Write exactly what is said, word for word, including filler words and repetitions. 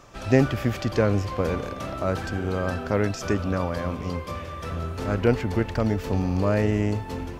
Then to fifty tons uh, to uh, current stage now I am in. I don't regret coming from my